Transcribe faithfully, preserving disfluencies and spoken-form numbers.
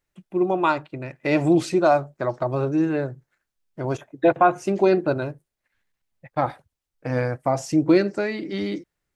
por uma máquina, é a velocidade, que era o que estavas a dizer. Eu acho que até faço cinquenta, né? Epá, eh, faço cinquenta e,